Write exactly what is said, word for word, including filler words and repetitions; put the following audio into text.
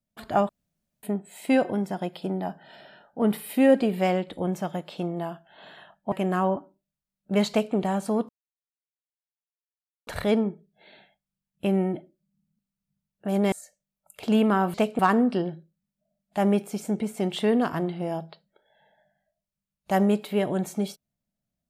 auch für unsere Kinder und für die Welt unserer Kinder. Und genau, wir stecken da so drin in, wenn es Klimawandel, damit es sich ein bisschen schöner anhört, damit wir uns nicht